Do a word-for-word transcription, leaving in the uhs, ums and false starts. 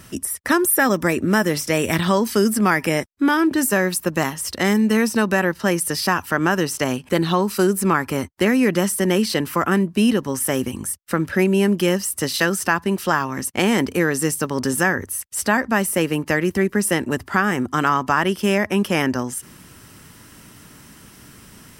Come celebrate Mother's Day at Whole Foods Market. Mom deserves the best, and there's no better place to shop for Mother's Day than Whole Foods Market. They're your destination for unbeatable savings, from premium gifts to show-stopping flowers and irresistible desserts. Start by saving thirty-three percent with Prime on all body care and candles.